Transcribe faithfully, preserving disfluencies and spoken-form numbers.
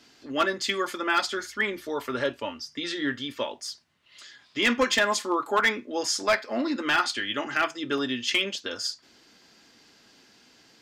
One and two are for the master, three and four for the headphones. These are your defaults. The input channels for recording will select only the master. You don't have the ability to change this.